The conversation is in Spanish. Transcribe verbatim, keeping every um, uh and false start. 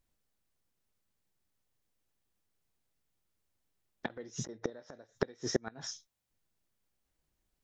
A ver si te enteras a las trece semanas.